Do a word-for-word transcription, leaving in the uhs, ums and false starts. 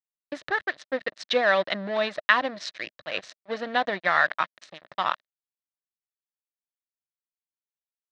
His preference for Fitzgerald and Moy's Adams Street place was another yard off the same plot.